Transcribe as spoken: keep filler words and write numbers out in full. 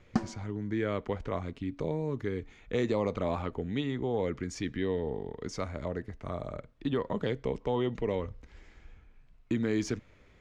Quizás algún día puedes trabajar aquí y todo, que ella ahora trabaja conmigo, al principio, ¿sabes? Ahora que está... Y yo, ok, todo, todo bien por ahora. Y me dice,